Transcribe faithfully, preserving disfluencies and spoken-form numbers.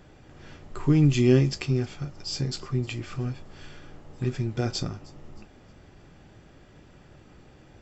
Queen G eight, King F six, Queen G five. Anything better?